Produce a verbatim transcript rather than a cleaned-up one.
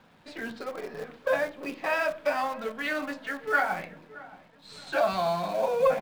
So in fact, we have found the real Mister Fry. So...